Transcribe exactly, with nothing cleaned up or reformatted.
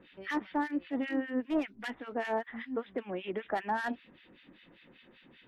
発散する、ね、場所がどうしてもいるかな。